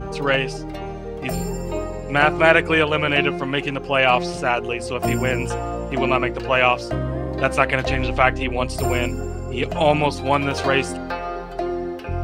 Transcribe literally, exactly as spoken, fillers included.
race. He's mathematically eliminated from making the playoffs, sadly. So if he wins, he will not make the playoffs. That's not going to change the fact he wants to win. He almost won this race